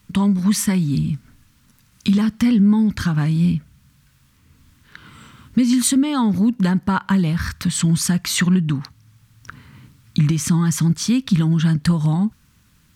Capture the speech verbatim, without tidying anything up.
d'embroussailler. Il a tellement travaillé. Mais il se met en route d'un pas alerte, son sac sur le dos. Il descend un sentier qui longe un torrent.